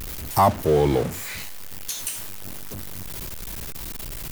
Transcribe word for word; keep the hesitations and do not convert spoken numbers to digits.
Apollo.